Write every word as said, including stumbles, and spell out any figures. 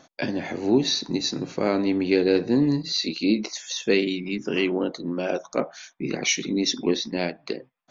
Aneḥbus n yisenfaren yemgaraden seg i d-teffer tayri n tɣiwant n Mεatqa deg ɛecrin n yiseggasen iεeddan.